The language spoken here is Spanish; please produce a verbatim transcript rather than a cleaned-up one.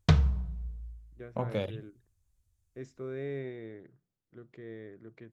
Ya Ok. sabes, el, esto de lo que, lo que